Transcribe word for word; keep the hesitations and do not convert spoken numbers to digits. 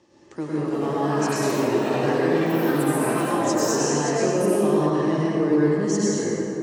Protocols to the other and were administered